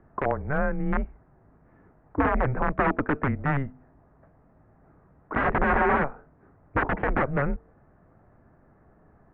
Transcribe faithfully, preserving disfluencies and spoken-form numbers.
ก่อนหน้านี้ก็เห็นทำตัวปกติดีใครจะไม่รู้ว่าเขาคิดแบบนั้น